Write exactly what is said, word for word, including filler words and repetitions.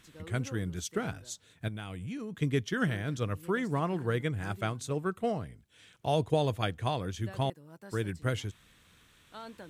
a country in distress, and now you can get your hands on a free Ronald Reagan half-ounce silver coin. All qualified callers who call rated precious